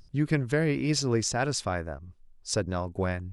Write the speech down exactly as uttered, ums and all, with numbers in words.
You can very easily satisfy them, said Nell Gwyn.